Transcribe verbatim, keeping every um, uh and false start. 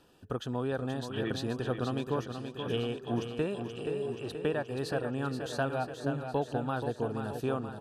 El próximo viernes de presidentes autonómicos, eh, ¿usted eh, espera que de esa reunión salga un poco más de coordinación